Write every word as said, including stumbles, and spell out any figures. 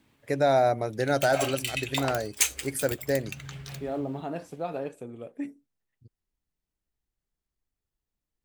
كده مدينا تعادل، لازم حد فينا ي- يكسب التاني. يلا، ما هنحسب واحد هيخسر دلوقتي.